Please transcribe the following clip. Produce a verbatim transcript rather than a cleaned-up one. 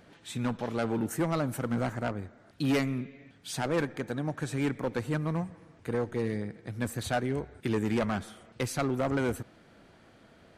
sino por la evolución a la enfermedad grave. Y en saber que tenemos que seguir protegiéndonos, creo que es necesario, y le diría más, es saludable desde